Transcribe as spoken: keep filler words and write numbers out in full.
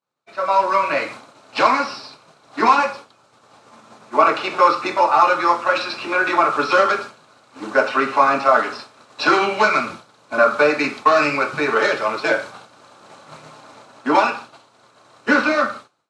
Mulroney. Jonas, you want it? You want to keep those people out of your precious community? You want to preserve it? You've got three fine targets. Two women and a baby burning with fever. Here, Jonas, here. You want it? Here, sir.